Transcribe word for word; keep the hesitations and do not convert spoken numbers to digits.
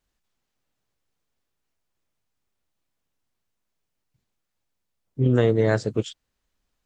नहीं नहीं, ऐसे कुछ